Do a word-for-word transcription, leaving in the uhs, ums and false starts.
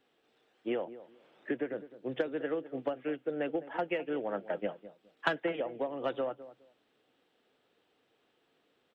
이어 그들은 문자 그대로 돈바스를 끝내고 파괴하기를 원한다며 한때 영광을 가져왔